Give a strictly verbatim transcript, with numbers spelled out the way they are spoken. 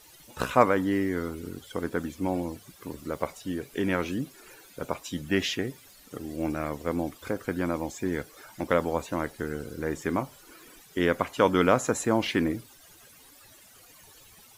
travailler euh, sur l'établissement pour la partie énergie, la partie déchets, où on a vraiment très très bien avancé en collaboration avec euh, la S M A. Et à partir de là, ça s'est enchaîné.